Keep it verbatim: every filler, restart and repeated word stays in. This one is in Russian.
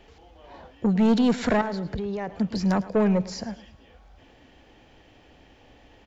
Убери фразу «приятно познакомиться».